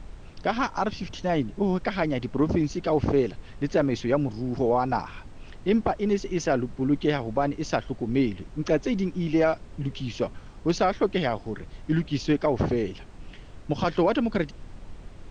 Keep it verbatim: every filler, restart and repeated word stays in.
ka ha R fifty-nine o hokahanya diprovinsi kaofela le tsamaiso ya moruo wa naha empa e ne se e sa bolokeha hobane e sa hlokomele nqa tse ding ile ya lokiswa ho sa hlokeha hore e lokiswe kaofela. Mokgatlo wa Democratic